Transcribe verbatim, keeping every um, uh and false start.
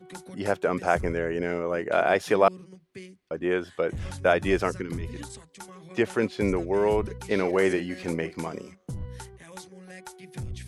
you have to unpack in there, you know, like, I I see a lot of ideas, but the ideas aren't gonna make a difference in the world in a way that you can make money.